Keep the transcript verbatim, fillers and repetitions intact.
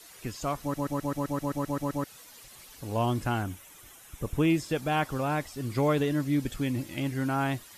his sophomore a long time. But please sit back, relax, enjoy the interview between Andrew and I.